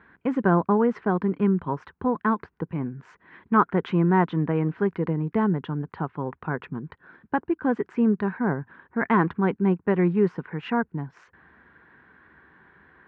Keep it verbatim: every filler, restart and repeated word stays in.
Isabel always felt an impulse to pull out the pins, not that she imagined they inflicted any damage on the tough old parchment, but because it seemed to her her aunt might make better use of her sharpness.